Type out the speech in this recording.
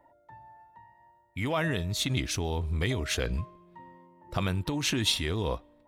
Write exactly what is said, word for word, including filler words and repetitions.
愚顽人心里说没有神，他们都是邪恶，